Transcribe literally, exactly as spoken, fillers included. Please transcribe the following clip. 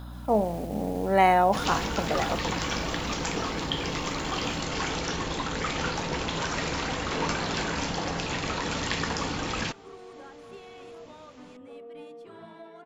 ส่งแล้วค่ะส่งไปแล้ว